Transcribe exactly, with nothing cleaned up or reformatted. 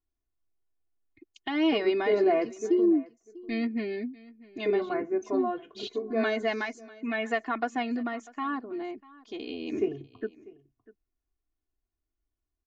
É, eu Tem que ser imagino que elétrico, sim. Uhum, eu seria imagino mais que sim. ecológico do que o Mas é gás. mais, mas acaba saindo mais caro, né? Porque Sim.